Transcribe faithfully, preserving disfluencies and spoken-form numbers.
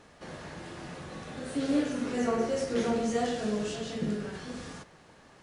Pour finir, je vous présenterai ce que j'envisage comme recherche ethnographique.